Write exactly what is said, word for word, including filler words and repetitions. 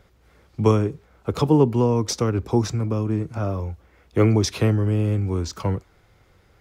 But a couple of blogs started posting about it, how YoungBoy's cameraman was com-